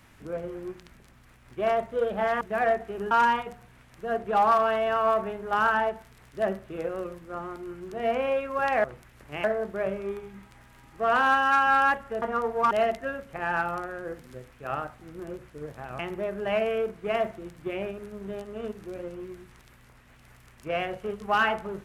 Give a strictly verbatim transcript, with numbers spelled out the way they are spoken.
grave. Jesse had dirty life, the joy of his life, the children, they were brave. But the one little coward that shot Mister Howard, and they've laid Jesse's James in his grave. Jesse's wife was